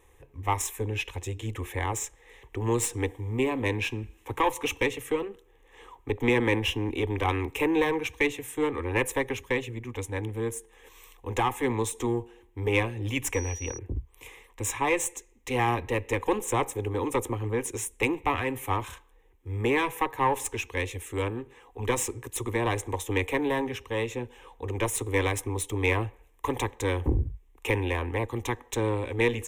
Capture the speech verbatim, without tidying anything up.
was für eine Strategie du fährst. Du musst mit mehr Menschen Verkaufsgespräche führen, mit mehr Menschen eben dann Kennenlerngespräche führen oder Netzwerkgespräche, wie du das nennen willst. Und dafür musst du mehr Leads generieren. Das heißt, der, der, der Grundsatz, wenn du mehr Umsatz machen willst, ist denkbar einfach, mehr Verkaufsgespräche führen. Um das zu gewährleisten, brauchst du mehr Kennenlerngespräche und um das zu gewährleisten, musst du mehr Kontakte kennenlernen, mehr Kontakte, mehr Leads